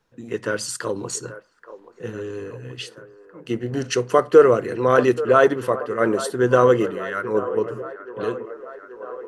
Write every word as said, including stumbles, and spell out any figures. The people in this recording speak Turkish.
yetersiz kalması e, işte gibi birçok faktör var yani. Maliyet bile ayrı bir faktör. Anne sütü bedava geliyor yani o, o bile